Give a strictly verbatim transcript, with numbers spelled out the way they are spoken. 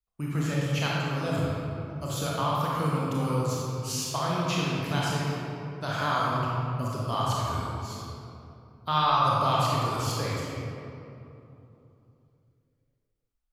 we present Chapter eleven of Sir Arthur Conan Doyle's spine-chilling classic, The Hound of the Baskervilles. Ah, the Baskerville estate.